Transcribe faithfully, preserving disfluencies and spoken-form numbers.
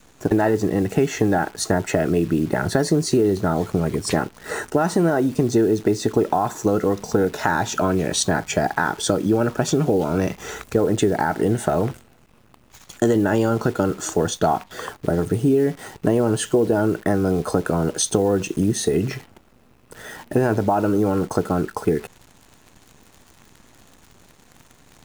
then that is an indication that Snapchat may be down. So as you can see, it is not looking like it's down. The last thing that you can do is basically offload or clear cache on your Snapchat app. So you want to press and hold on it, go into the app info, and then now you want to click on force stop right over here. Now you want to scroll down and then click on storage usage. And then at the bottom, you want to click on clear.